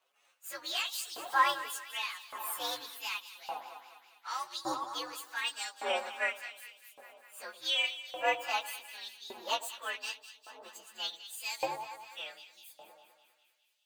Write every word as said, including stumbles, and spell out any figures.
So we actually find this graph the same exact way. All we need to do is find out where the vertex is. So here, the vertex is going to be the x-coordinate, which is negative seven, fairly easy.